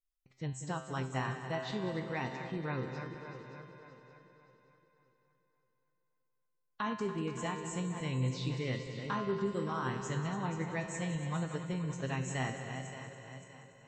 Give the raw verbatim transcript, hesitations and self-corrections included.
and stuff like that, that she will regret, he wrote. I did the exact same thing as she did. I would do the lives and now I regret saying one of the things that I said.